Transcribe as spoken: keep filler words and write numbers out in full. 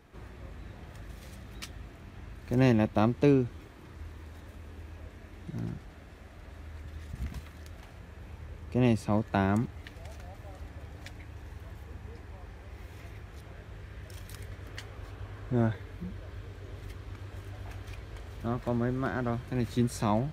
Cái này là tám tư. Đó. Cái này sáu tám. Rồi. Đó có mấy mã đó. Cái này chín sáu.